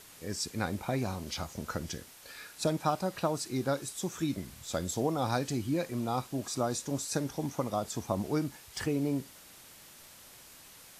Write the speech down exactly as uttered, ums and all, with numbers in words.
es in ein paar Jahren schaffen könnte. Sein Vater Klaus Eder ist zufrieden. Sein Sohn erhalte hier im Nachwuchsleistungszentrum von Ratiofarm Ulm Training